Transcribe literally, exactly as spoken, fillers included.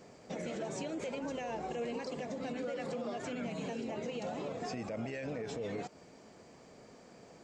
situación tenemos la problemática justamente de las inundaciones de aquí también del río, ¿no? Sí, también eso es